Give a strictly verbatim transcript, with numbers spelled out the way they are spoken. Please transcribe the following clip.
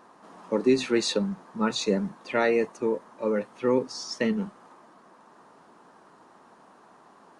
For this reason, Marcian tried to overthrow Zeno.